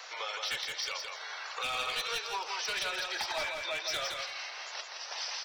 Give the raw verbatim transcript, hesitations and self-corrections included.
Uh, check yourself. Uh, let me go ahead and show you how this gets lights up.